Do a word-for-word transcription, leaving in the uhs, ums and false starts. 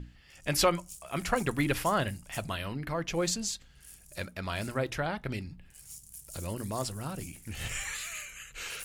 And so I'm I'm trying to redefine and have my own car choices. Am, am I on the right track? I mean, I own a Maserati.